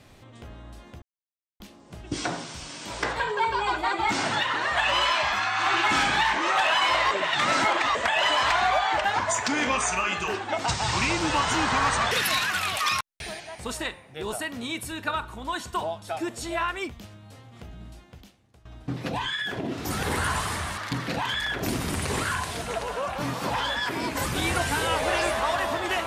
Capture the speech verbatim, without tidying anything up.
机はスライド、クリームバズーカが叫ぶ。そして予選にい通過はこの人、菊池亜美。スピード感あふれる倒れ込みで